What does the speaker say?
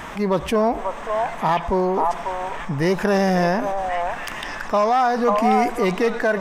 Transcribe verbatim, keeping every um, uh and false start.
कि बच्चों आप देख रहे हैं कौवा है जो कि एक एक कर